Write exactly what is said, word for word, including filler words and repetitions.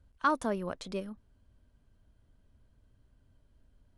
I'll tell you what to do.